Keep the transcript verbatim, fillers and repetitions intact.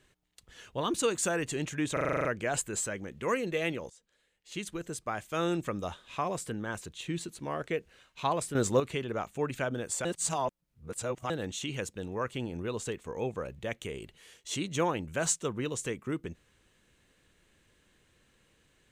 Well, I'm so excited to introduce our guest this segment, Dorian Daniels. She's with us by phone from the Holliston, Massachusetts market. Holliston is located about forty-five minutes south, and she has been working in real estate for over a decade. She joined Vesta Real Estate Group in